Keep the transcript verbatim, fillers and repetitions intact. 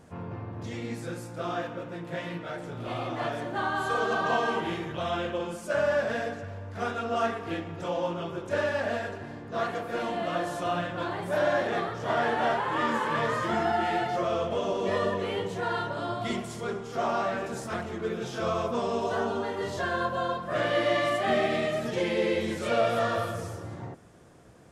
Jesus died but then came back to life. So the Holy Bible said, kinda like in Dawn of the Dead, like a film by Simon Pegg. Try that business, you'll be in trouble. You'll be in trouble. Geeks would try to smack you with a shovel. Shovel with a shovel. Praise be to Jesus.